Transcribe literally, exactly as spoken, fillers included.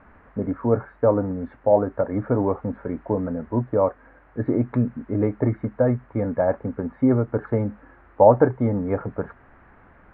met die voorgestelde munisipale tariefverhogings vir die komende boekjaar is elektrisiteit teen dertien komma sewe persent, water teen nege persent